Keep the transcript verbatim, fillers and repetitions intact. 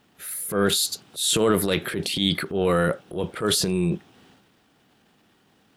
first sort of like critique or what person